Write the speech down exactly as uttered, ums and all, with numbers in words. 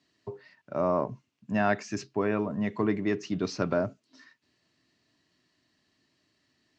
uh, nějak si spojil několik věcí do sebe.